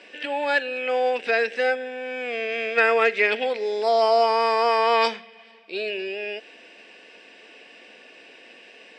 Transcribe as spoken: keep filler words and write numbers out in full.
تولوا فثم وجه الله إن